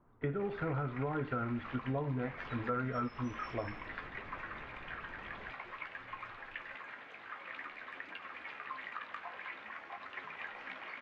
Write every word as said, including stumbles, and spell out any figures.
It also has rhizomes with long necks and very open clumps.